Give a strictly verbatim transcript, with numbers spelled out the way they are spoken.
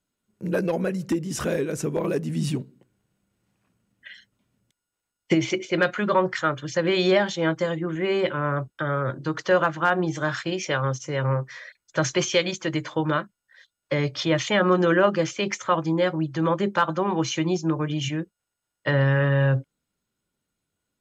la normalité d'Israël, à savoir la division. C'est ma plus grande crainte. Vous savez, hier, j'ai interviewé un, un docteur Avraham Mizrahi, c'est un, un, un spécialiste des traumas, euh, qui a fait un monologue assez extraordinaire où il demandait pardon au sionisme religieux euh,